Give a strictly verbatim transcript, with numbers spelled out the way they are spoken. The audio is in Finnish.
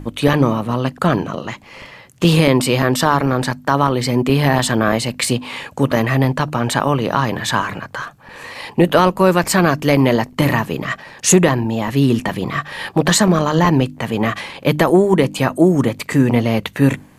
Mut janoavalle kannalle. Tihensi hän saarnansa tavallisen tiheäsanaiseksi, kuten hänen tapansa oli aina saarnata. Nyt alkoivat sanat lennellä terävinä, sydämiä viiltävinä, mutta samalla lämmittävinä, että uudet ja uudet kyyneleet pyrkivät